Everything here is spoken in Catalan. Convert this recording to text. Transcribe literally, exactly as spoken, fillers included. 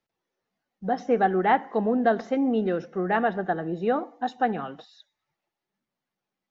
Va ser valorat com un dels cent millors programes de televisió espanyols.